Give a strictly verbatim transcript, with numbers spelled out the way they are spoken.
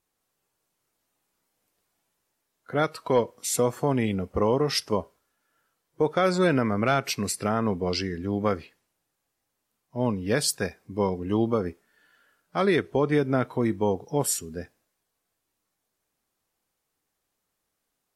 Kratko, Sofonijino proroštvo pokazuje nam mračnu stranu Božije ljubavi. On jeste Bog ljubavi, ali je podjednako i Bog osude.